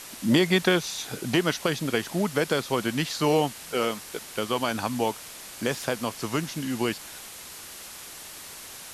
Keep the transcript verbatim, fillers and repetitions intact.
Mir geht es dementsprechend recht gut. Wetter ist heute nicht so. Äh, der Sommer in Hamburg lässt halt noch zu wünschen übrig.